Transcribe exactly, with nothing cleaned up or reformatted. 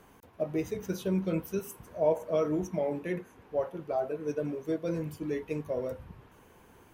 A basic system consists of a roof-mounted water bladder with a movable insulating cover.